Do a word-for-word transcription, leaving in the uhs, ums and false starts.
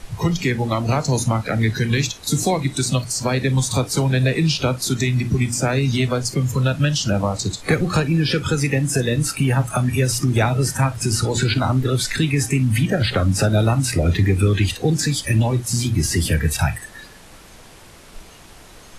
Kundgebung am Rathausmarkt angekündigt. Zuvor gibt es noch zwei Demonstrationen in der Innenstadt, zu denen die Polizei jeweils fünfhundert Menschen erwartet. Der ukrainische Präsident Zelensky hat am ersten Jahrestag des russischen Angriffskrieges den Widerstand seiner Landsleute gewürdigt und sich erneut siegessicher gezeigt.